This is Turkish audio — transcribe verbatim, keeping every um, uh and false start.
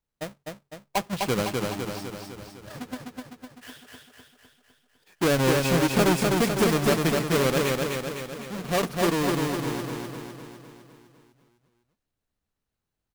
altmış lira. Yani şimdi karışık tek canından teknik olarak hardcore oyunu